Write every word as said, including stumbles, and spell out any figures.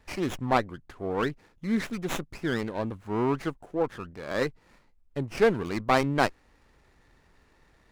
She is migratory, usually disappearing on the verge of quarter day, and generally by night.